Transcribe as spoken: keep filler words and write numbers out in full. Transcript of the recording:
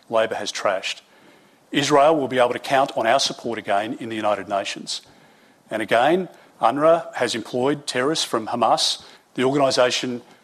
Labor has trashed. Israel will be able to count on our support again in the United Nations. And again, UNRWA has employed terrorists from Hamas. The organisation